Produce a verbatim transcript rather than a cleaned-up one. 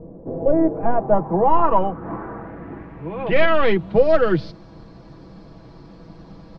Sleep at the throttle? Whoa. Gary Porter.